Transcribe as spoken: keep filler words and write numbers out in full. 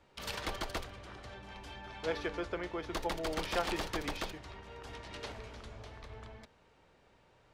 Last of Us também conhecido como Uncharted triste.